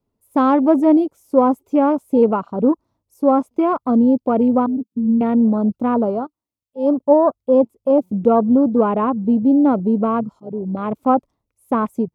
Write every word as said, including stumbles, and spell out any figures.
सार्वजनिक स्वास्थ्य सेवाहरू स्वास्थ्य अनि परिवार कल्याण मन्त्रालय एमओएचएफडब्ल्यूद्वारा विभिन्न विभागहरू मार्फत शासित